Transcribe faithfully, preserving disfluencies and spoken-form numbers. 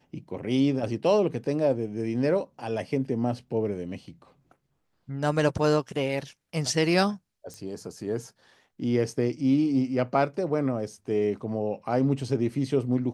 y corridas y todo lo que tenga de, de dinero a la gente más pobre de México. No me lo puedo creer. ¿En serio? Así es, así es. Y este, y, y- y aparte, bueno, este, como hay muchos edificios muy